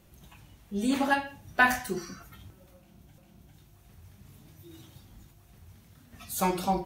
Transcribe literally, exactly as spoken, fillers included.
Libre partout. cent trente.